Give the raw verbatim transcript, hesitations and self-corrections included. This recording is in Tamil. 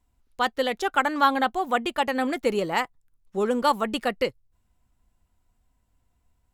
பத்து லட்சம் கடன் வாங்குனப்போ வட்டி கட்டணும்னு தெரியல, ஒழுங்கா வட்டி கட்டு.